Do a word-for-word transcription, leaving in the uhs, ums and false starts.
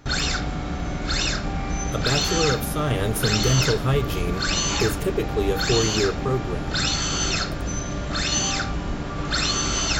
A Bachelor of Science in Dental Hygiene is typically a four-year program.